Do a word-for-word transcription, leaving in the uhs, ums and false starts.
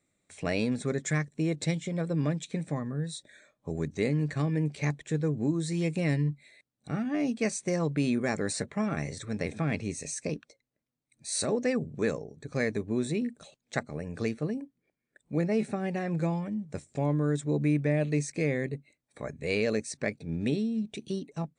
Flames would attract the attention of the Munchkin farmers, who would then come and capture the Woozy again. I guess they'll be rather surprised when they find he's escaped." "So they will," declared the Woozy, chuckling gleefully. "When they find I'm gone, the farmers will be badly scared, for they'll expect me to eat up